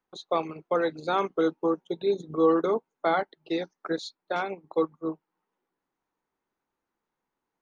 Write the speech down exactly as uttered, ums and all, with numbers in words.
was common. For example, Portuguese "gordo", fat, gave Cristang "gordo".